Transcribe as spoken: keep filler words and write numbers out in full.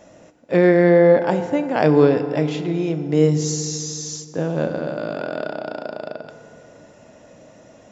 Er, I think I would actually miss the